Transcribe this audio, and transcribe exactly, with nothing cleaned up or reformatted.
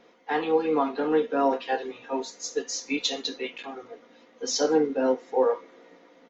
Annually, Montgomery Bell Academy hosts its speech and debate tournament, the Southern Bell Forum.